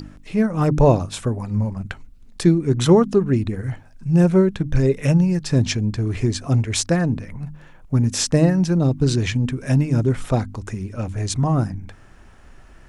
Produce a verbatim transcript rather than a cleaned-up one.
Here I pause for one moment to exhort the reader never to pay any attention to his understanding when it stands in opposition to any other faculty of his mind.